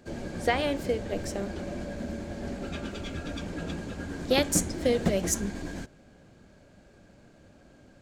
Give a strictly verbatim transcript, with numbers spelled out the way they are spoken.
Sei ein Filplexer. Jetzt Filplexen.